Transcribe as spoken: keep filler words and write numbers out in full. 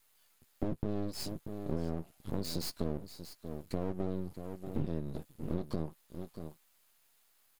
Opens, Real, Francisco, Garble, and Luca, Luca.